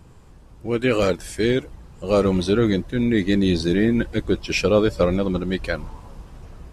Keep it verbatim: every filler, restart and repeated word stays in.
Wali ɣer deffir, ɣer umezrug n tunigin yezrin akked ticraḍ i terniḍ melmi kan.